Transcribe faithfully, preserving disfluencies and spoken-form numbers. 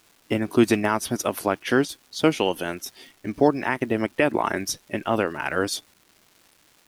It includes announcements of lectures, social events, important academic deadlines, and other matters.